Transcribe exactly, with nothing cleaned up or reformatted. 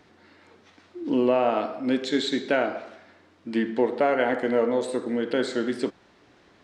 La necessità di portare anche nella nostra comunità il servizio